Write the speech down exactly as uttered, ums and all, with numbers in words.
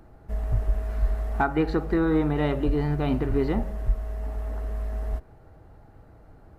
आप देख सकते हो ये मेरा एप्लीकेशन का इंटरफेस है।